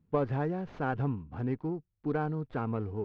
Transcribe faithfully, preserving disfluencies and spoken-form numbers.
पझाया साधम भनेको पुरानो चामल हो।